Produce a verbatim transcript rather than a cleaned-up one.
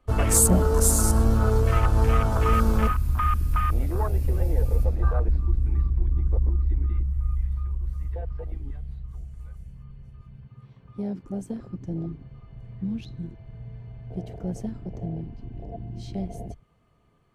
six. Миллионы километров облетал искусственный спутник вокруг Земли, и всюду следят за ним неотступно. Я в глазах утону. Можно? Ведь в глазах утонуть счастье.